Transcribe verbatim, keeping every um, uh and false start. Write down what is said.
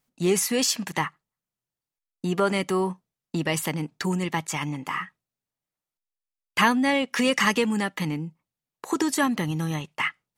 예수의 신부다. 이번에도 이발사는 돈을 받지 않는다. 다음 날 그의 가게 문 앞에는 포도주 한 병이 놓여 있다.